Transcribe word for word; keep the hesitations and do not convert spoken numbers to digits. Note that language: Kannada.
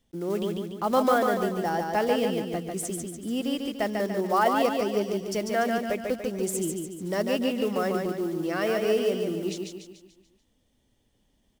ನೋಡಿ ಅವಮಾನದಿಂದ ತಲೆಯನ್ನು ತಗ್ಗಿಸಿ ಈ ರೀತಿ ತನ್ನನ್ನು ವಾಲಿಯ ಕೈಯಲ್ಲಿ ಚೆನ್ನಾಗಿ ಪೆಟ್ಟು ತಿನ್ನಿಸಿ ನಗೆಗೀಡು ಮಾಡುವುದು ನ್ಯಾಯವೇ ಎಂದು